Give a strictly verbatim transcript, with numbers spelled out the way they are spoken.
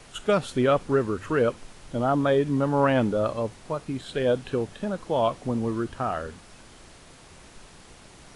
discussed the upriver trip, and I made memoranda of what he said till ten o'clock when we retired.